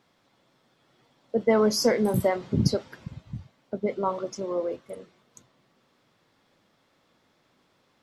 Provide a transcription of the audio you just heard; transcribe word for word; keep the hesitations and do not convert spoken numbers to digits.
But there were certain of them who took a bit longer to awaken.